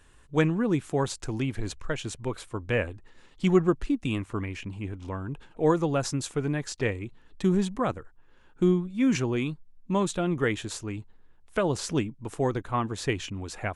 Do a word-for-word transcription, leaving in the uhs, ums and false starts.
When really forced to leave his precious books for bed, he would repeat the information he had learned, or the lessons for the next day, to his brother, who usually, most ungraciously, fell asleep before the conversation was half